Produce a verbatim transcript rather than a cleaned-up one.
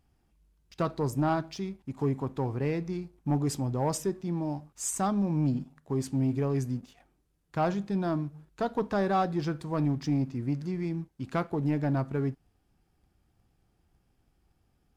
Šta to znači i koliko to vredi, mogli smo da osjetimo samo mi koji smo igrali s Didijem. Kažite nam kako taj rad i žrtvovanje učiniti vidljivim i kako od njega napraviti